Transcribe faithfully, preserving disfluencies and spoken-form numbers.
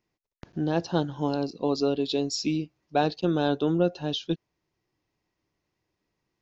نه تنها از آزار جنسی بلکه مردم را تشویق